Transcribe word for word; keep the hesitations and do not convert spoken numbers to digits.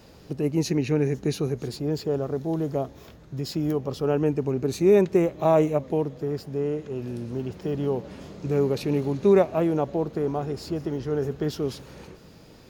De quince millones de pesos de Presidencia de la República decidido personalmente por el presidente, hay aportes del Ministerio de Educación y Cultura, hay un aporte de más de siete millones de pesos